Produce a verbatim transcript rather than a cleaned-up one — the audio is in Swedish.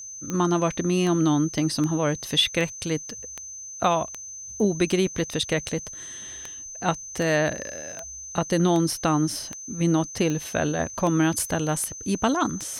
man har varit med om någonting som har varit förskräckligt, ja, obegripligt förskräckligt, att, eh, att det någonstans vid något tillfälle kommer att ställas i balans.